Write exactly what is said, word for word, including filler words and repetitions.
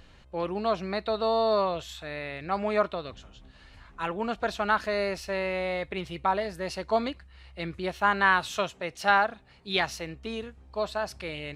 por unos métodos eh, no muy ortodoxos. Algunos personajes eh, principales de ese cómic empiezan a sospechar y a sentir cosas que